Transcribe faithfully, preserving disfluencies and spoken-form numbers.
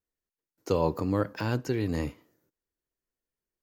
D'fhágfadh mar adar inné